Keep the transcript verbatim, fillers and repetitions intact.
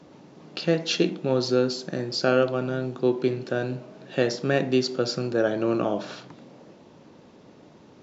Catchick Moses and Saravanan Gopinathan has Met This Person that I know of